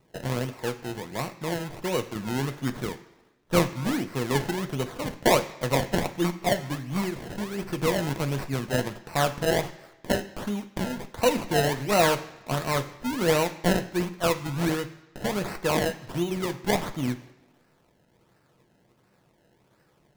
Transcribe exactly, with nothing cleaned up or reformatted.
And posters a lot more in store for you in the future. Thank you for listening to the first part of our History of the Year series. Today we're going to see involved podcast, part two, and co-star as well on our female Athlete of the Year, tennis star Julia Bosky.